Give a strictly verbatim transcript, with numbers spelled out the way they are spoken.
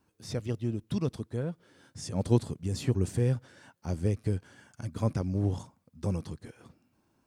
servir Dieu de tout notre cœur, c'est entre autres, bien sûr, le faire avec un grand amour dans notre cœur.